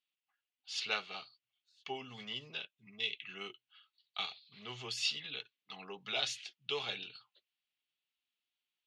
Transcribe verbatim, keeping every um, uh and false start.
Slava Polounin naît le à Novossyle dans l'oblast d'Orel.